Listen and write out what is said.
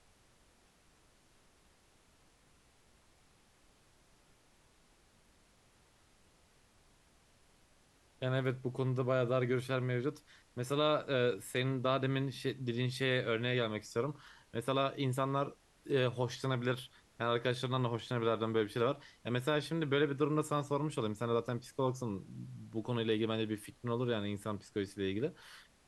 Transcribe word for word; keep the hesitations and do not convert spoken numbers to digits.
Yani evet, bu konuda bayağı dar görüşler mevcut. Mesela e, senin daha demin şey, dediğin şeye örneğe gelmek istiyorum. Mesela insanlar e, hoşlanabilir. Yani arkadaşlarından da hoşlanabilirlerden böyle bir şey de var. Ya mesela şimdi böyle bir durumda sana sormuş olayım. Sen de zaten psikologsun. Bu konuyla ilgili bence bir fikrin olur yani insan psikolojisiyle ilgili.